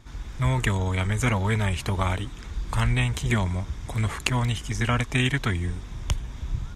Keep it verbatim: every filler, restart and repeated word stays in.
農業をやめざるを得ない人があり、関連企業もこの不況に引きずられているという。